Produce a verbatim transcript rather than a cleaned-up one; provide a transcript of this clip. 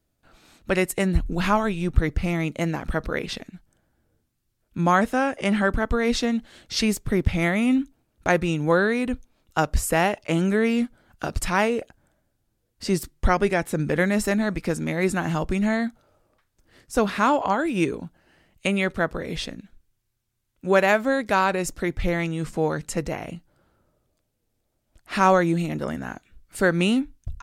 But it's in how are you preparing in that preparation? Martha, in her preparation, she's preparing by being worried, upset, angry, uptight. She's probably got some bitterness in her because Mary's not helping her. So how are you in your preparation? Whatever God is preparing you for today, how are you handling that? For me,